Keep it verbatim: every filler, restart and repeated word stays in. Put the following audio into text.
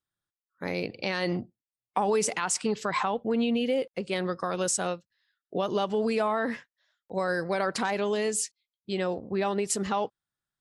right? And always asking for help when you need it. Again, regardless of what level we are or what our title is, you know, we all need some help.